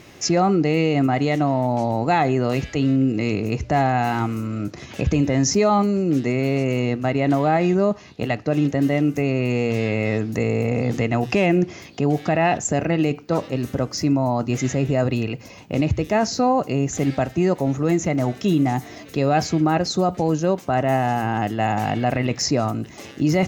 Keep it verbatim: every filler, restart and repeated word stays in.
de Mariano Gaido, este in, eh, esta, um, esta intención de Mariano Gaido, el actual intendente de, de Neuquén, que buscará ser reelecto el próximo dieciséis de abril. En este caso es el partido Confluencia Neuquina, que va a sumar su apoyo para la, la reelección. Y ya